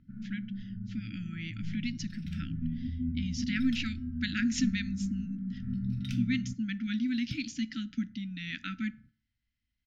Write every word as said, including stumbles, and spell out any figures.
flytte, for at, øh, at flytte ind til København. Øh, så det er jo en sjov balance mellem sådan provinsen, men du er alligevel ikke helt sikret på din øh, arbejde